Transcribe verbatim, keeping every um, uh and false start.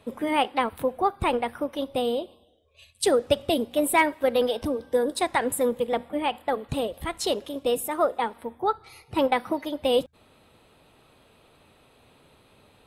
quy hoạch đảo Phú Quốc thành đặc khu kinh tế. Chủ tịch tỉnh Kiên Giang vừa đề nghị Thủ tướng cho tạm dừng việc lập quy hoạch tổng thể phát triển kinh tế xã hội đảo Phú Quốc thành đặc khu kinh tế.